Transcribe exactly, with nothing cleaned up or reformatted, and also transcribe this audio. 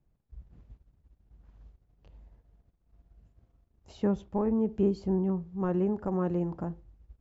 все спой мне песню малинка малинка